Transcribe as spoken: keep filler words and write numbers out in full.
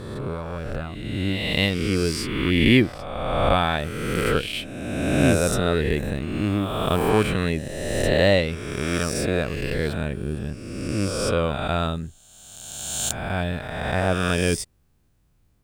And he was rebuked by the church. That's another big thing. Unfortunately, today, we don't see that with the charismatic movement. So, um, I, I have in my notes